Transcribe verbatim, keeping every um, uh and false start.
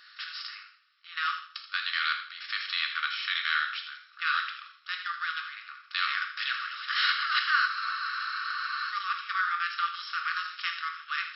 Interesting. You know? Then you gotta be fifty and have a shitty marriage. Then, yeah, then you're really reading them. Yeah. yeah then you're really reading them. We're locking up our romance novels so that my husband can't throw them away.